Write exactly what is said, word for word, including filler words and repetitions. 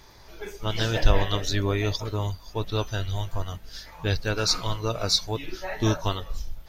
من نمی توانم زیبایی خود را پنهان کنم، بهتر است آن را از خود دور کنم.